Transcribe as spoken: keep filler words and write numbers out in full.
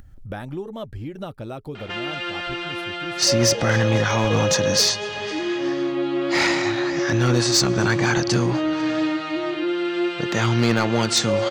બેંગ્લોરમાં ભીડના કલાકો દરમિયાન ટ્રાફિકની સ્થિતિ She's burning me to hold on to this. I know this is something I gotta do, but that don't mean I want to.